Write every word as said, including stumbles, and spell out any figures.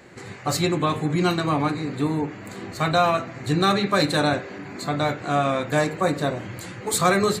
ਅਸੀਂ ਇਹਨੂੰ ਬਾਖੂਬੀ ਨਾਲ ਨਿਭਾਵਾਂਗੇ। ਜੋ ਸਾਡਾ ਜਿੰਨਾ ਵੀ ਭਾਈਚਾਰਾ ਹੈ, ਸਾਡਾ ਗਾਇਕ ਭਾਈਚਾਰਾ, ਉਹ ਸਾਰਿਆਂ ਨੂੰ